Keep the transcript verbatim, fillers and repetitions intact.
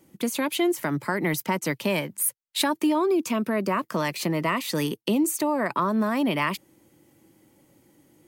Disruptions from partners, pets, or kids. Shop the all-new Tempur-Adapt collection at Ashley, in-store or online at Ashley.